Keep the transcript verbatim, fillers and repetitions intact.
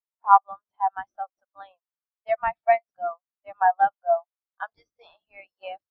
problems, have myself to blame. There my friends go, there my love go. I'm just sitting here, yeah,